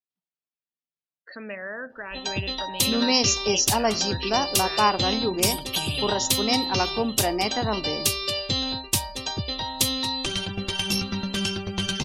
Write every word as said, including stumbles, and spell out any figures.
Només és elegible la part del lloguer corresponent a la compra neta del bé.